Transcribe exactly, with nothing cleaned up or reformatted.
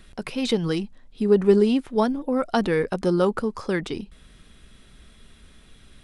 Occasionally, he would relieve one or other of the local clergy.